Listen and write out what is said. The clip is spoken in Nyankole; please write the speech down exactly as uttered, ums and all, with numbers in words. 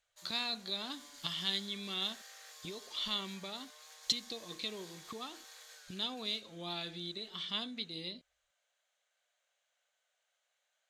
Kaga ahanyuma y'okuhamba Tito Okello Oruchwa nawe wabaire ahambire